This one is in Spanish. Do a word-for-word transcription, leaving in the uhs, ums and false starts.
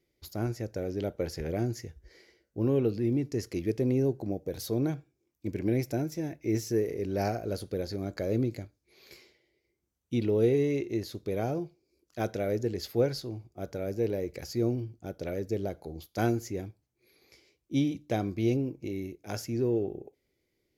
constancia, a través de la perseverancia. Uno de los límites que yo he tenido como persona, en primera instancia, es eh, la, la superación académica. Y lo he eh, superado a través del esfuerzo, a través de la dedicación, a través de la constancia. Y también eh, ha sido